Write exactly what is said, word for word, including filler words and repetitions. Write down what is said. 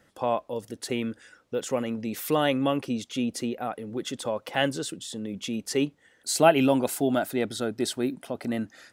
part of the team that's running the Flying Monkeys G T out in Wichita, Kansas, which is a new G T. Slightly longer format for the episode this week, clocking in